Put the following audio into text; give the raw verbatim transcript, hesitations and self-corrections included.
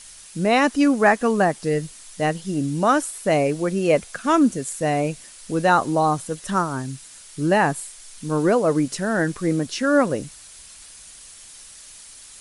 Matthew recollected that he must say what he had come to say without loss of time, lest Marilla return prematurely.